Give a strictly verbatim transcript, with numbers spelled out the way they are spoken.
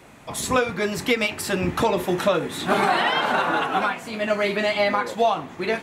Slogans, gimmicks and colourful clothes. You might see him in a Raven at Air Max one. We don't